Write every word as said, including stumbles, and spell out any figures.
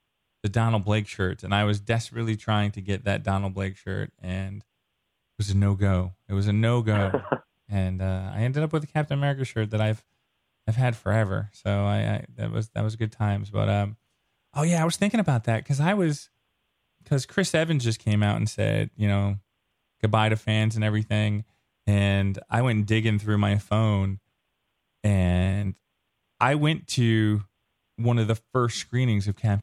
the Donald Blake shirts, and I was desperately trying to get that Donald Blake shirt, and it was a no-go. It was a no-go, and uh, I ended up with a Captain America shirt that I've I've had forever. So I, I that was that was good times. But um, oh yeah, I was thinking about that because I was because Chris Evans just came out and said, you know, goodbye to fans and everything, and I went digging through my phone, and I went to one of the first screenings of Captain